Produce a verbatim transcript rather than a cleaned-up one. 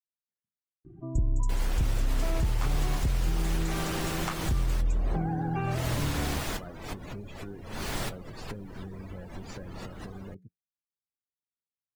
Like, like, extended, you have to say something like